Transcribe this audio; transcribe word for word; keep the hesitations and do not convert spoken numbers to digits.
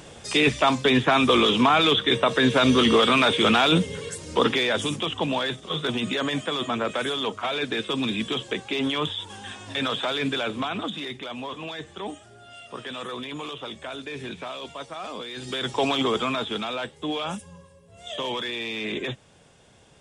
qué están pensando los malos, qué está pensando el gobierno nacional, porque asuntos como estos, definitivamente a los mandatarios locales de estos municipios pequeños se nos salen de las manos, y el clamor nuestro, porque nos reunimos los alcaldes el sábado pasado, es ver cómo el gobierno nacional actúa sobre